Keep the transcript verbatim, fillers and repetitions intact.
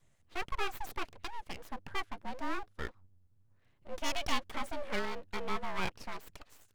How could I suspect anything so perfectly delightful? And Katy gave Cousin Helen another rapturous kiss.